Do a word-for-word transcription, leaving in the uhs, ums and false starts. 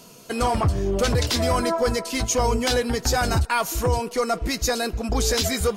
noma twende kilioni kwenye kichwa unywele nimechana afro nkiona picha na nikumbusha nzizo